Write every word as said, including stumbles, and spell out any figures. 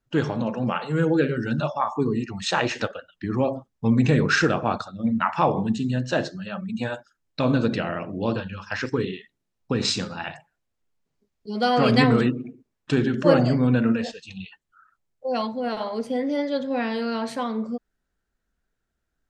对好闹钟吧，因为我感觉人的话会有一种下意识的本能，比如说我们明天有事的话，可能哪怕我们今天再怎么样，明天到那个点儿，我感觉还是会会醒来。不知有道理。但是我道你有没有？对对，不知道你有会没有那种类似的经历？会啊会啊，我前天就突然又要上课。